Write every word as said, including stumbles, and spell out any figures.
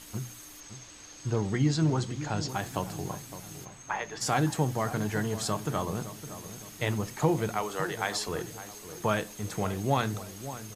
The reason was because I felt alone. I had decided to embark on a journey of self-development, and with COVID, I was already isolated. But in twenty-one,